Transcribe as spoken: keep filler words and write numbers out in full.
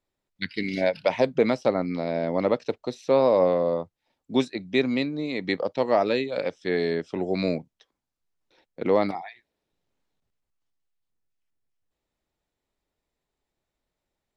لكن بحب مثلا وانا بكتب قصة، جزء كبير مني بيبقى طاغي عليا في في الغموض، اللي هو انا عايز.